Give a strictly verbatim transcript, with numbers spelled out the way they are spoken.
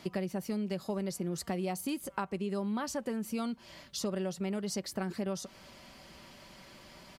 radicalización de jóvenes en Euskadi. Asís ha pedido más atención sobre los menores extranjeros.